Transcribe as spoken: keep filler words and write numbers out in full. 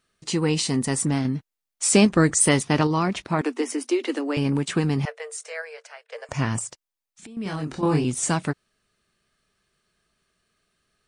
situations as men. Sandberg says that a large part of this is due to the way in which women have been stereotyped in the past. Female employees suffer